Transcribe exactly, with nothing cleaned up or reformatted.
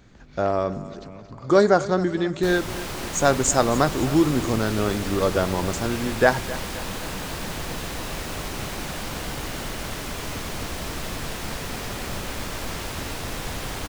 گاهی وقتا میبینیم که سر به سلامت عبور میکنن اینجور آدم ها. مثلا میبینید ده